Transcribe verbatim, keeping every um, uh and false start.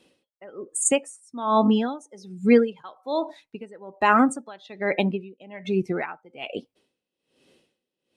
six small meals is really helpful because it will balance the blood sugar and give you energy throughout the day.